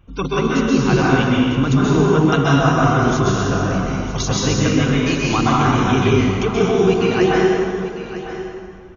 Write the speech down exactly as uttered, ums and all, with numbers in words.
तो तंगी की हालत में मजबूर अल्लाह पर भरोसा कर रहे हैं और सजदे करने में एक माना ये है कि वो